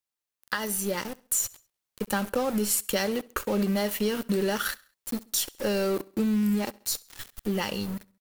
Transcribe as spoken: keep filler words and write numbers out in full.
Asiat est un port d'escale pour les navires de l'Arctic euh, Umiaq Line.